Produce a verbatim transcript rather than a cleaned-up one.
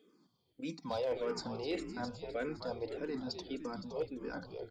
Wiedmeyer war zunächst ein Verband der Metallindustrie Baden-Württemberg.